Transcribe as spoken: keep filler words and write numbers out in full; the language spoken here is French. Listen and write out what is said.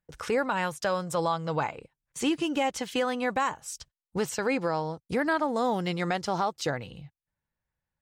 with clear milestones along the way, so you can get to feeling your best. With Cerebral, you're not alone in your mental health journey.